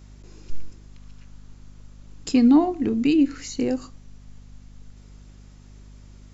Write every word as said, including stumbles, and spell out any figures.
кино люби их всех